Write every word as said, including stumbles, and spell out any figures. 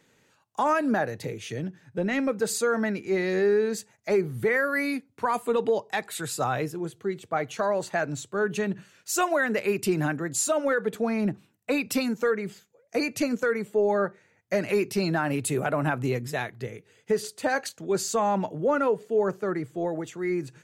On meditation, the name of the sermon is A Very Profitable Exercise. It was preached by Charles Haddon Spurgeon somewhere in the eighteen hundreds, somewhere between eighteen thirty, eighteen thirty-four and eighteen ninety-two. I don't have the exact date. His text was Psalm one oh four thirty-four, which reads,